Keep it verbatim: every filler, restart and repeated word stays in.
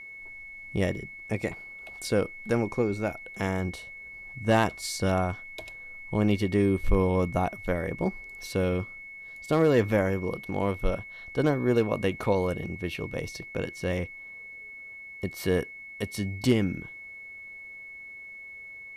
Yeah, I did. Okay, so then we'll close that, and that's uh, all we need to do for that variable. So it's not really a variable, it's more of a, don't know really what they call it in Visual Basic, but it's a it's a it's a dim